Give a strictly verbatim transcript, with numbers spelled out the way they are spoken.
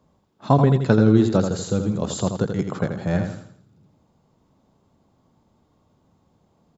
How many calories does a serving of salted egg crab have?